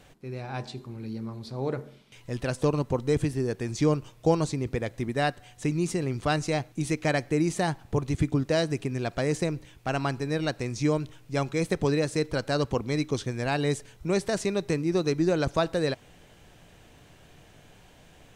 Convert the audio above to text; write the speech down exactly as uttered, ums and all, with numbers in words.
T D A H, como le llamamos ahora. El trastorno por déficit de atención con o sin hiperactividad se inicia en la infancia y se caracteriza por dificultades de quienes la padecen para mantener la atención, y aunque este podría ser tratado por médicos generales, no está siendo atendido debido a la falta de la